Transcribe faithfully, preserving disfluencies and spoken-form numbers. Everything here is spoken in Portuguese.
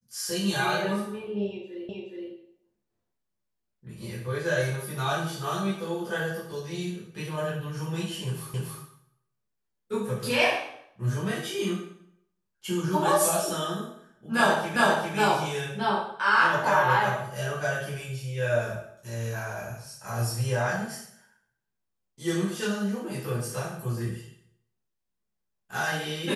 sem Deus água. me livre, livre. E, pois é, e no final a gente não aguentou o trajeto todo e pediu ajuda de um jumentinho. O Foi pra- quê? Um jumentinho. Tinha um Como jumento assim? passando. O cara Não, que, não, que não, vendia. não. Ah, Não, calma, tá. calma. Era o cara que vendia é, as, as viagens. E eu nunca tinha dado de jumento antes, tá? Inclusive. Aí